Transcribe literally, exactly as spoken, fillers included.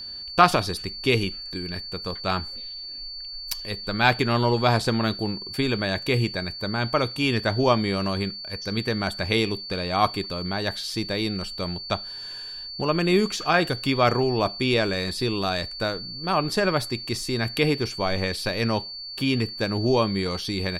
tasaisesti kehittyyn, että tota, että mäkin on ollut vähän semmoinen, kun filmejä kehitän, että mä en paljon kiinnitä huomioon noihin, että miten mä sitä heiluttelen ja agitoin, mä en jaksa siitä innostua, mutta mulla meni yksi aika kiva rulla pieleen sillä lailla, että mä oon selvästikin siinä kehitysvaiheessa en ole kiinnittänyt huomioon siihen,